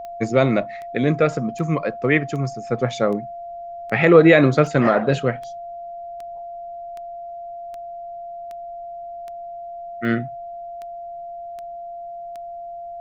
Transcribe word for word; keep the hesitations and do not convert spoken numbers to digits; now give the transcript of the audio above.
بالنسبه لنا، لان انت مثلا بتشوف م- الطبيعي بتشوف مسلسلات وحشه قوي، فحلوه دي يعني مسلسل ما عداش وحش. امم